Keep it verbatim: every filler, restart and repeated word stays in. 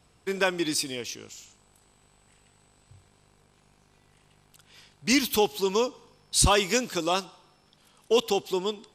birisini yaşıyor. Bir toplumu saygın kılan, o toplumun